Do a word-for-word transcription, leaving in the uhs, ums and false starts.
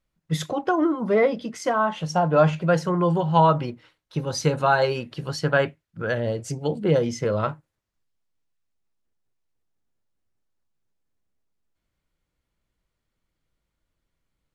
Escuta um, vê aí o que que você acha, sabe? Eu acho que vai ser um novo hobby que você vai, que você vai, é, desenvolver aí, sei lá.